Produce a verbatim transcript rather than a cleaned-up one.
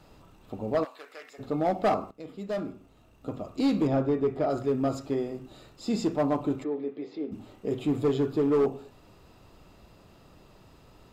Il faut qu'on voit dans quel cas exactement on parle. Si c'est pendant que tu ouvres les piscines et tu fais jeter l'eau